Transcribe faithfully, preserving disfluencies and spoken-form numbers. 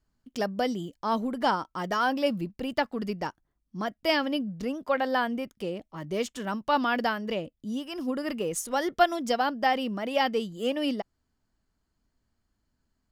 ಕ್ಲಬ್ಬಲ್ಲಿ ಆ ಹುಡ್ಗ ಅದಾಗ್ಲೇ ವಿಪ್ರೀತ ಕುಡ್ದಿದ್ದ, ಮತ್ತೆ ಅವ್ನಿಗ್ ಡ್ರಿಂಕ್ ಕೊಡಲ್ಲ ಅಂದಿದ್ಕೆ ಅದೆಷ್ಟ್ ರಂಪ ಮಾಡ್ದ ಅಂದ್ರೆ ಈಗಿನ್ ಹುಡ್ಗರ್ಗೆ ಸ್ವಲ್ಪನೂ ಜವಾಬ್ದಾರಿ, ಮರ್ಯಾದೆ ಏನೂ ಇಲ್ಲ.